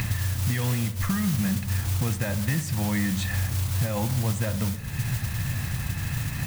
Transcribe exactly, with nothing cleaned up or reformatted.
The only improvement was that this voyage held was that the